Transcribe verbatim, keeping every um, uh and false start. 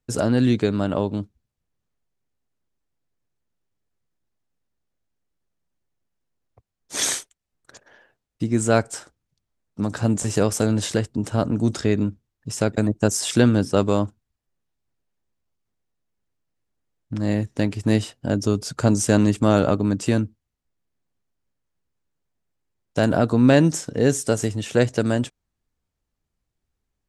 Ist eine Lüge in meinen Augen. Wie gesagt, man kann sich auch seine schlechten Taten gut reden. Ich sage ja nicht, dass es schlimm ist, aber nee, denke ich nicht. Also du kannst es ja nicht mal argumentieren. Dein Argument ist, dass ich ein schlechter Mensch